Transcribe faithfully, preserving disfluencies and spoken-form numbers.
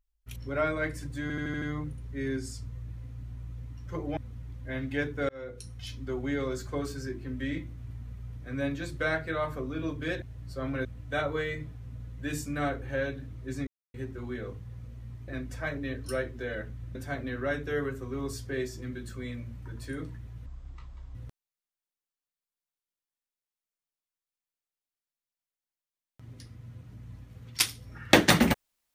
what I like to do is put one and get the, the wheel as close as it can be, and then just back it off a little bit. So I'm gonna, that way this nut head isn't gonna hit the wheel, and tighten it right there. Tighten it right there with a little space in between the two.